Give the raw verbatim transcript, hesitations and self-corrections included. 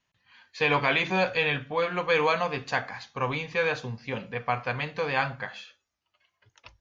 Se localiza en el pueblo peruano de Chacas, provincia de Asunción, departamento de Áncash.